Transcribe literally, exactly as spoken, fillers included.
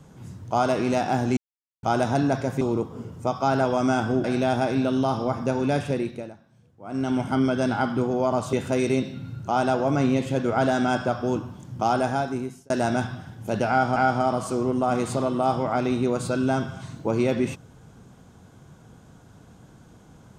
قال إلى أهلي. قال هل لك في قوله؟ فقال وما هو؟ إله إلا الله وحده لا شريك له وأن محمدا عبده ورسوله خير. قال ومن يشهد على ما تقول؟ قال هذه السلمة. فدعاها رسول الله صلى الله عليه وسلم وهي بش